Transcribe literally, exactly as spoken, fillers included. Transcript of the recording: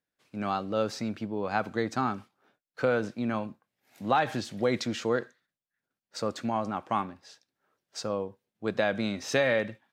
You know, I love seeing people have a great time because, you know, life is way too short, so tomorrow's not promised. So with that being said,